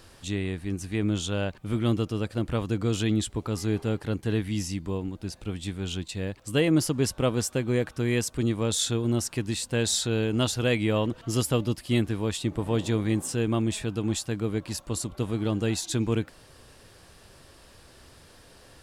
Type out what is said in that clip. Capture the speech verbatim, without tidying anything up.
dzieje, więc wiemy, że wygląda to tak naprawdę gorzej niż pokazuje to ekran telewizji, bo to jest prawdziwe życie. Zdajemy sobie sprawę z tego, jak to jest, ponieważ u nas kiedyś też nasz region został dotknięty właśnie powodzią, więc mamy świadomość tego, w jaki sposób to wygląda i z czym boryka